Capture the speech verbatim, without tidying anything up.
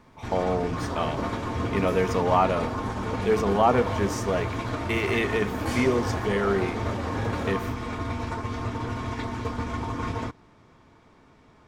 homes, um, you know, there's a lot of there's a lot of just, like it it it feels very if